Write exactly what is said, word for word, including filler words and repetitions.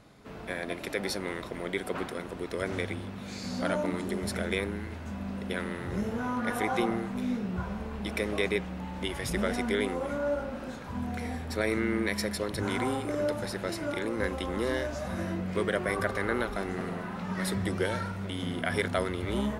uh, dan kita bisa mengakomodir kebutuhan-kebutuhan dari para pengunjung sekalian yang everything you can get it di Festival Citylink. Selain X X one sendiri, untuk Festival Citylink nantinya beberapa entertainer akan masuk juga di akhir tahun ini.